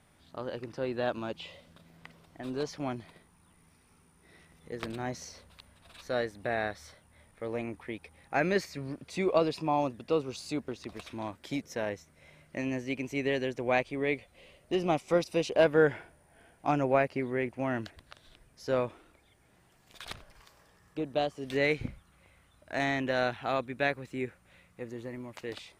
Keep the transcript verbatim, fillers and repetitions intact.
I can tell you that much. And this one is a nice sized bass for Langham Creek. I missed two other small ones, but those were super, super small, cute sized. And as you can see there, there's the wacky rig. This is my first fish ever on a wacky rigged worm. So, good bass of the day. And uh, I'll be back with you if there's any more fish.